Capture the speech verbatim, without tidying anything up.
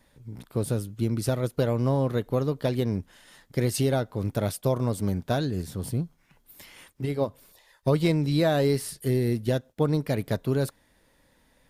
cosas bien bizarras, pero no recuerdo que alguien creciera con trastornos mentales, ¿o sí? Digo, hoy en día es, eh, ya ponen caricaturas